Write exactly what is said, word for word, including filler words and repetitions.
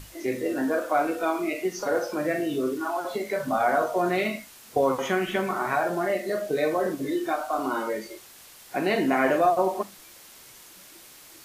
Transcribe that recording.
જે તે નગરપાલિકાઓની એટલી સરસ મજાની યોજનાઓ છે કે બાળકોને પોષણક્ષમ આહાર મળે એટલે ફ્લેવર્ડ મિલ્ક આપવામાં આવે છે અને લાડવાઓ પણ